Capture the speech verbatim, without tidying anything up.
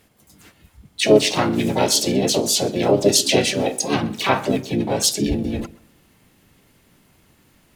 Georgetown University is also the oldest Jesuit and Catholic university in the United States.